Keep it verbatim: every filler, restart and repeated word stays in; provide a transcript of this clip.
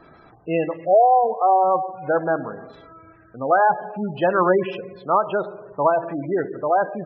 in all of their memories, in the last few generations, not just the last few years, but the last few